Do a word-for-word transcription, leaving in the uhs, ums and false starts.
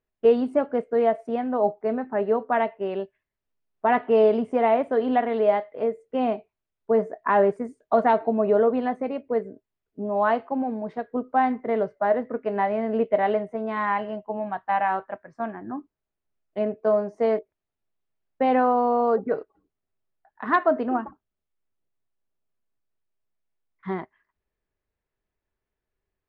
qué hice o qué estoy haciendo o qué me falló para que él, para que él hiciera eso. Y la realidad es que, pues, a veces, o sea, como yo lo vi en la serie, pues, no hay como mucha culpa entre los padres porque nadie literal enseña a alguien cómo matar a otra persona, ¿no? Entonces, pero yo, ajá, continúa. Ajá.